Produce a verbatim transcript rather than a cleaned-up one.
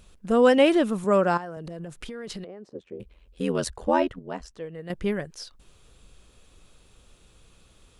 Though a native of Rhode Island and of Puritan ancestry, he was quite Western in appearance.